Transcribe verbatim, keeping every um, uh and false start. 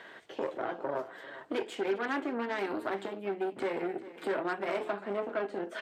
kit that I got. Literally, when I do my nails, I genuinely do do it on my bed. Like, I never go to the